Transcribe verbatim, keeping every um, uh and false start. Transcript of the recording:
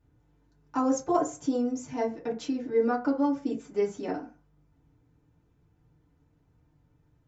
Our sports teams have achieved remarkable feats this year.